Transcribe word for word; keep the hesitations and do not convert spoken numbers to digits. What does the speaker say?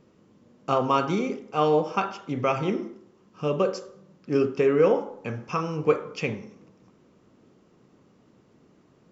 Almahdi Al Haj Ibrahim Herbert Eleuterio and Pang Guek Cheng